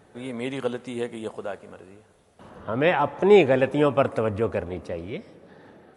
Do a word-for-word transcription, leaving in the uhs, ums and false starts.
ये मेरी गलती है कि ये खुदा की मर्जी है। हमें अपनी गलतियों पर तवज्जो करनी चाहिए।